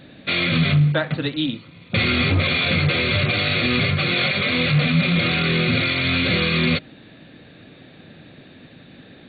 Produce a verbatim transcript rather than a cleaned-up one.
back to the E.